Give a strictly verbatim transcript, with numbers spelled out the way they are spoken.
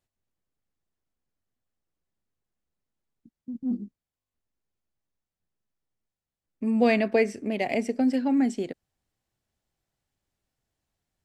Bueno, pues mira, ese consejo me sirve.